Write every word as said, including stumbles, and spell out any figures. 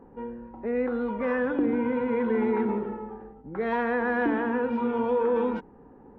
الجميل الجازوز